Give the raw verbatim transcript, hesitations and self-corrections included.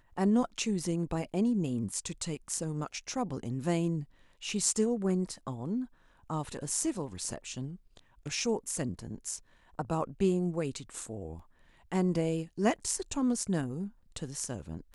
and not choosing by any means to take so much trouble in vain, she still went on, after a civil reception, a short sentence about being waited for, and a "let Sir Thomas know" to the servant,